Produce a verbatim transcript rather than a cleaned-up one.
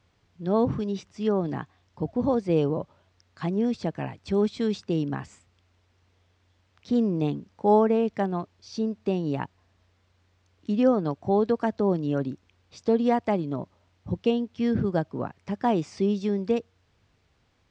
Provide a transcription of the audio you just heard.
納付に必要な国保税を加入者から徴収しています。近年高齢化の進展や医療の高度化等によりひとり当たりの保険給付額は高い水準で